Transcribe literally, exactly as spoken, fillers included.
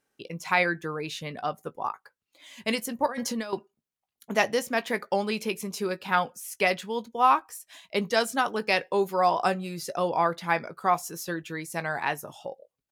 the entire duration of the block. And it's important to note that this metric only takes into account scheduled blocks and does not look at overall unused O R time across the surgery center as a whole.